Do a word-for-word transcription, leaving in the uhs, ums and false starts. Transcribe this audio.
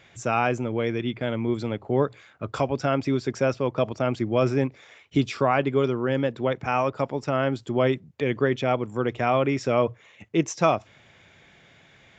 size and the way that he kind of moves on the court. A couple times he was successful, a couple times he wasn't. He tried to go to the rim at Dwight Powell a couple times. Dwight did a great job with verticality, so it's tough.